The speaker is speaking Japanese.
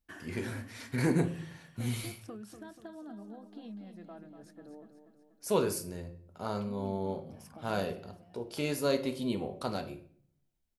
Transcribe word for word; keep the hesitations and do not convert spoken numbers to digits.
っていうちょっと失ったものが大きいイメージがあるんですけど、そうですね。あそうなんの、ですかね。はい。あと、経済的にもかなり